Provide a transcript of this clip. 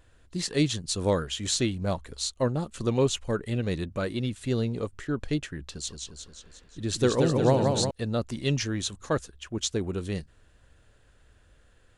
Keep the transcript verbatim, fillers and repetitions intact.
These agents of ours, you see, Malchus, are not for the most part animated by any feeling of pure patriotism. It is their own wrongs and not the injuries of Carthage which they would avenge.